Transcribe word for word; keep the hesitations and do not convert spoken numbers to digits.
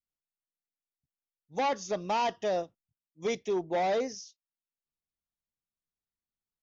What's the matter with you boys?